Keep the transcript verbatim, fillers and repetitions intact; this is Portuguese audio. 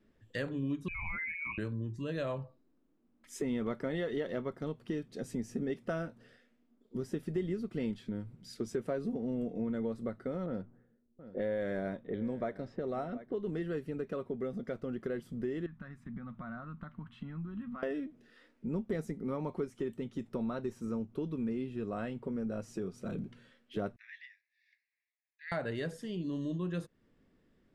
É muito, é muito legal. Sim, é bacana e é, é bacana porque, assim, você meio que tá. Você fideliza o cliente, né? Se você faz um, um um negócio bacana, é, ele não vai cancelar, todo mês vai vindo aquela cobrança no cartão de crédito dele, ele tá recebendo a parada, tá curtindo, ele vai. Não pensa, em- não é uma coisa que ele tem que tomar decisão todo mês de ir lá e encomendar seu, sabe? Já. Cara, e assim, no mundo onde as